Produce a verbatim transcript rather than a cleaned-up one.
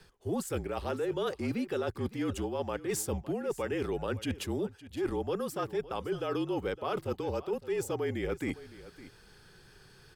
હું સંગ્રહાલયમાં એવી કલાકૃતિઓ જોવા માટે સંપૂર્ણપણે રોમાંચિત છું, જે રોમનો સાથે તામિલનાડુનો વેપાર થતો હતો તે સમયની હતી.